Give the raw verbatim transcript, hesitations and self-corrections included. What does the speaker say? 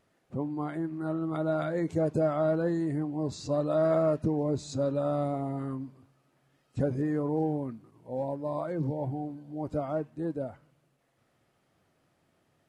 ثم إن الملائكة عليهم الصلاة والسلام كثيرون ووظائفهم متعددة،